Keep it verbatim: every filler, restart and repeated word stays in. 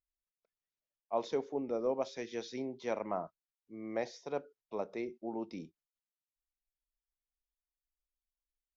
El seu fundador va ser Jacint Germà, mestre plater olotí.